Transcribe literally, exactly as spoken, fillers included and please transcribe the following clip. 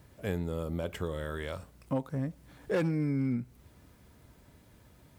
in the metro area. Okay. And